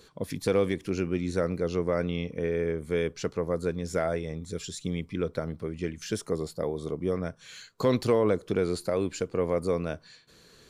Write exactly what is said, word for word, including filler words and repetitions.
oficerowie, którzy byli zaangażowani w przeprowadzenie zajęć ze wszystkimi pilotami, powiedzieli, wszystko zostało zrobione. Kontrole, które zostały przeprowadzone,